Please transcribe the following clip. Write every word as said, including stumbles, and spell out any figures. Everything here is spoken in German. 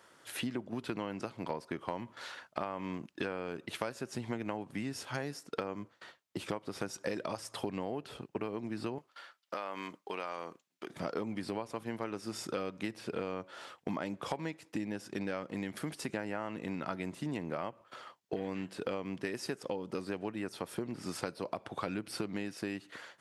viele gute neue Sachen rausgekommen. Ähm, äh, ich weiß jetzt nicht mehr genau, wie es heißt. Ähm, ich glaube, das heißt El Astronaut oder irgendwie so. Ähm, oder ja, irgendwie sowas auf jeden Fall. Das ist, äh, geht äh, um einen Comic, den es in, der, in den fünfziger Jahren in Argentinien gab. Und ähm, der ist jetzt auch, also der wurde jetzt verfilmt, das ist halt so Apokalypse-mäßig,